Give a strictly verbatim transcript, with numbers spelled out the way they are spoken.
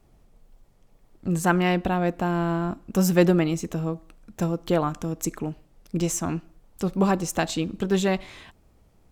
Za mňa je práve tá, to zvedomenie si toho, toho tela, toho cyklu, kde som. To bohate stačí, pretože